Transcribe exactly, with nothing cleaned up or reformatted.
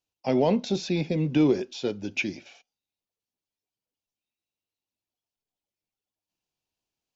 "I want to see him do it," said the chief.